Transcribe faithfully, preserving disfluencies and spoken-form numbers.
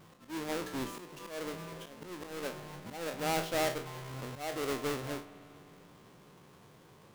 die heeft die supersterren en drie weinig nazaten en daardoor is deze